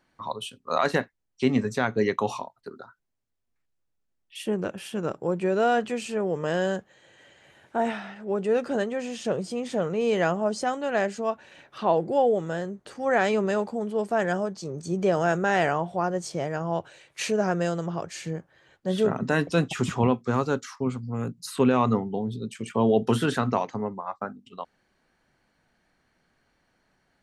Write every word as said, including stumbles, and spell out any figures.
好的选择，而且给你的价格也够好，对不对？是的，是的，我觉得就是我们，哎呀，我觉得可能就是省心省力，然后相对来说好过我们突然又没有空做饭，然后紧急点外卖，然后花的钱，然后吃的还没有那么好吃，那就是啊，但但求求了，不要再出什么塑料那种东西了，求求了，我不是想找他们麻烦，你知道吗？